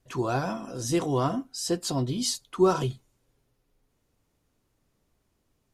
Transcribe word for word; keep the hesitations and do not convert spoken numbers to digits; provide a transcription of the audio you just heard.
Thouars, zéro un, sept cent dix Thoiry